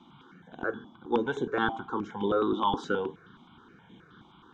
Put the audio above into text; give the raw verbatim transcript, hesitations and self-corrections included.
Uh, well, this adapter comes from Lowe's also.